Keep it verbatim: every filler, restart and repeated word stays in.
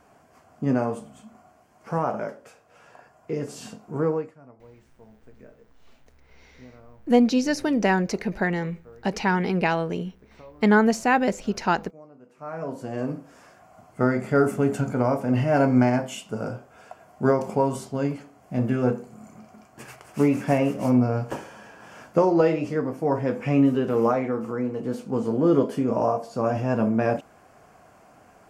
you know, product, it's really kind of wasteful to get it. You know? Then Jesus went down to Capernaum, a town in Galilee, and on the Sabbath he taught the one of the tiles in, very carefully took it off and had him match the real closely and do a repaint on the the old lady here before had painted it a lighter green that just was a little too off, so I had him match.